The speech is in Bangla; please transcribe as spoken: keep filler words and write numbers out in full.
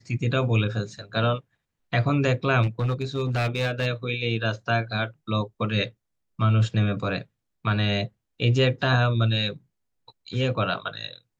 স্থিতিটাও বলে ফেলছেন। কারণ এখন দেখলাম কোনো কিছু দাবি আদায় হইলেই রাস্তাঘাট ব্লক করে মানুষ নেমে পড়ে। মানে এই যে একটা মানে ইয়ে করা, মানে